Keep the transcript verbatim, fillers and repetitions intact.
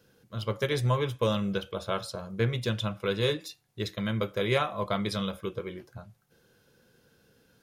Les bacteris mòbils poden desplaçar-se, bé mitjançant flagells, lliscament bacterià o canvis en la flotabilitat.